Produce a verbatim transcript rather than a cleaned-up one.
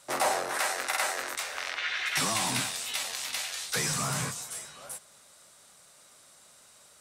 Drum, bassline.